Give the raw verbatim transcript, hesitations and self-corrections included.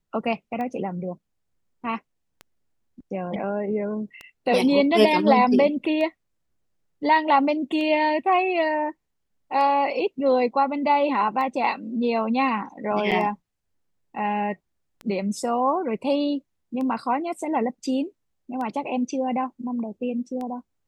Ok, cái đó chị làm được ha. Trời ơi, ừ, tự Dạ nhiên ok, nó đang cảm ơn làm chị. bên kia, đang làm bên kia thấy ờ, ờ, ít người qua bên đây hả, va chạm nhiều nha. Rồi Dạ. ờ, ờ, điểm số rồi thi, nhưng mà khó nhất sẽ là lớp chín, nhưng mà chắc em chưa đâu, năm đầu tiên chưa đâu.